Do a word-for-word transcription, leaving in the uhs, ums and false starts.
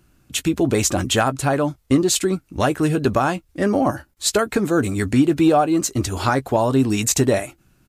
people based on job title, industry, likelihood to buy, and more. Start converting your B two B audience into high-quality leads today.